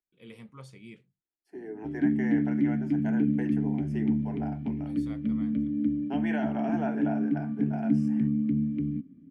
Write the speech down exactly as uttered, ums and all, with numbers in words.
el ejemplo a seguir. Sí, uno tiene que prácticamente sacar el pecho, como decimos, por la, por la... Exactamente. No, mira, hablabas de la, de la, de la, de las,